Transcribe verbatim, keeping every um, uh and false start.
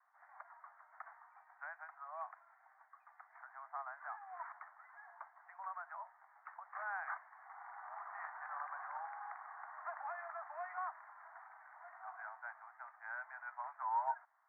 翟晨泽持球杀篮下，进攻篮板球，投出来，吴健接到篮板球，再锁一个，再锁一个。张志扬带球向前，面对防守。